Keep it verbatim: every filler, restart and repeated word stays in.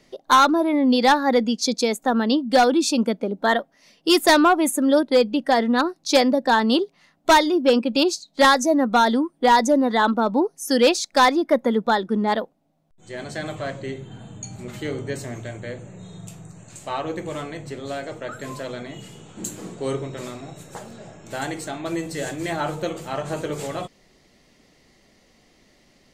ఆమరణ నిరాహార దీక్ష చేస్తామని గౌరీశంకర్ తెలిపారు. ఈ సమావేశంలో రెడ్డి కరుణ, చందక అనిల్, పల్లి వెంకటేష్, రాజన్న బాలు, రాజన్న రాంబాబు, సురేష్ కార్యకర్తలు పాల్గొన్నారు. జనసేన పార్టీ ముఖ్య ఉద్దేశం ఏంటంటే పార్వతీపురాన్ని జిల్లాగా ప్రకటించాలని కోరుకుంటున్నాము. దానికి సంబంధించి అన్ని అర్హతలు అర్హతలు కూడా